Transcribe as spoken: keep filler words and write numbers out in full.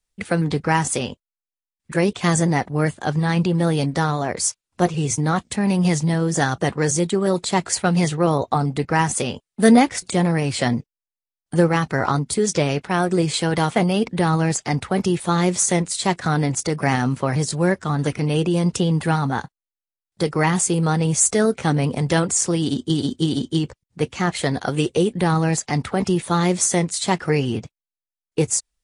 From Degrassi. Drake has a net worth of ninety million dollars, but he's not turning his nose up at residual checks from his role on Degrassi, The Next Generation. The rapper on Tuesday proudly showed off an eight dollars and twenty-five cents check on Instagram for his work on the Canadian teen drama. Degrassi money still coming and don't sleep, the caption of the eight dollars and twenty-five cents check read. It's